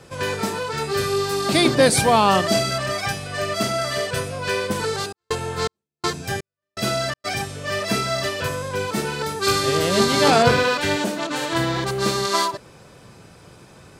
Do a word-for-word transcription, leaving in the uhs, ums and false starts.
Keep this one.